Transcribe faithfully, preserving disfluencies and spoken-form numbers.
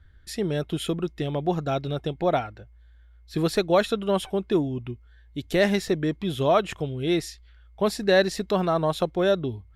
conhecimentos sobre o tema abordado na temporada. Se você gosta do nosso conteúdo e quer receber episódios como esse, considere se tornar nosso apoiador.